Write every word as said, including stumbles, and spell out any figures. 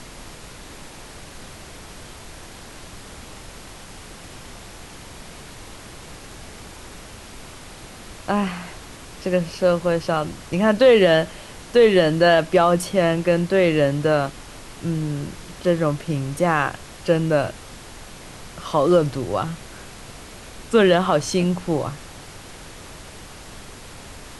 唉，这个社会上，你看对人对人的标签跟对人的嗯这种评价，真的好恶毒啊！做人好辛苦啊！